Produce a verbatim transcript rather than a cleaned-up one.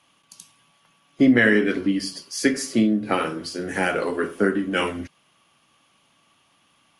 He married at least sixteen times and had over thirty known children.